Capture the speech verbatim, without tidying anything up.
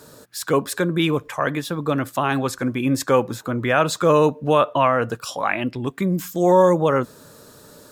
Scope's going to be? What targets are we going to find? What's going to be in scope? What's going to be out of scope? What are the client looking for? What are